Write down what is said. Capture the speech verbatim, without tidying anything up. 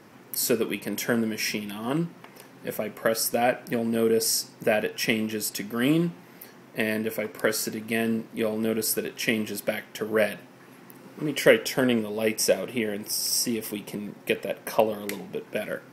so that we can turn the machine on. If I press that, you'll notice that it changes to green, and if I press it again, you'll notice that it changes back to red. Let me try turning the lights out here and see if we can get that color a little bit better.